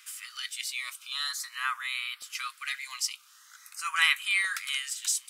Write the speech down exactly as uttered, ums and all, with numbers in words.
It lets you see your F P S and an outrage, choke, whatever you want to see. So what I have here is just some